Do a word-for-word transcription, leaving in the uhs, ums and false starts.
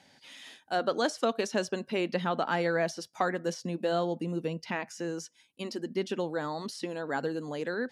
Uh, but less focus has been paid to how the I R S, as part of this new bill, will be moving taxes into the digital realm sooner rather than later.